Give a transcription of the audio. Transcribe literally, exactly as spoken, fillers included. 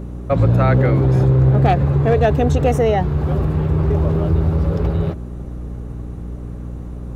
Couple tacos. Okay, here we go. Kimchi quesadilla.